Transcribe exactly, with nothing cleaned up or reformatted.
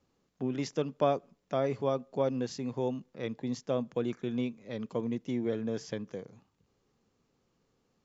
Mugliston Park, Thye Hua Kwan Nursing Home and Queenstown Polyclinic and Community Wellness Centre